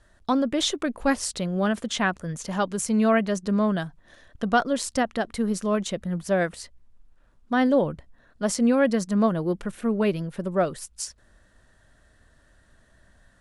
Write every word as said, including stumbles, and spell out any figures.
On the bishop requesting one of the chaplains to help the Signora Desdemona, the butler stepped up to his lordship and observed, "My lord, La Signora Desdemona will prefer waiting for the roasts."